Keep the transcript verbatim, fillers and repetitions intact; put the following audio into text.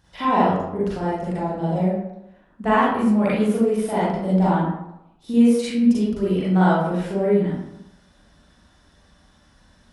"Child," replied the godmother, "that is more easily said than done. He is too deeply in love with Florina."